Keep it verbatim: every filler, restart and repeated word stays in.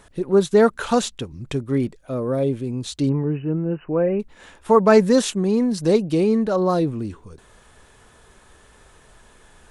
It was their custom to greet arriving steamers in this way, for by this means they gained a livelihood.